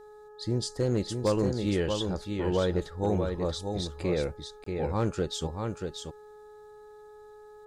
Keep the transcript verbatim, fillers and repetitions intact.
Since then its Since volunteers then its have provided home hospice care for hundreds of hundreds of